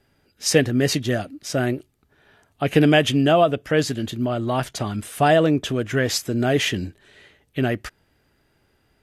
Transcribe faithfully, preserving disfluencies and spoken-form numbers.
sent a message out saying, "I can imagine no other president in my lifetime failing to address the nation in a